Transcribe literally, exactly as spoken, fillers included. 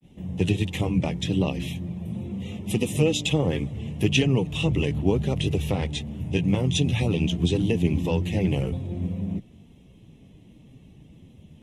that it had come back to life. For the first time, the general public woke up to the fact that Mount Saint Helens was a living volcano.